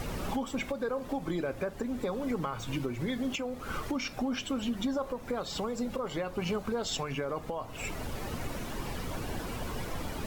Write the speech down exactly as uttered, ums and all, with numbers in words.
Cursos poderão cobrir até trinta e um de março de dois mil e vinte e um os custos de desapropriações em projetos de ampliações de aeroportos.